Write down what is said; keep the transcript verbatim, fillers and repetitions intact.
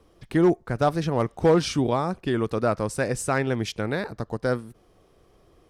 כאילו, כתבתי שם על כל שורה, כאילו, אתה יודע, אתה עושה assign למשתנה, אתה כותב